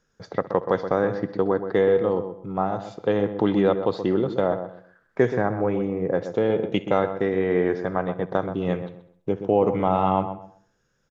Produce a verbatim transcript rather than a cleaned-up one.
nuestra propuesta de sitio web quede lo más eh, pulida posible, o sea, que sea muy estética, que se maneje también de forma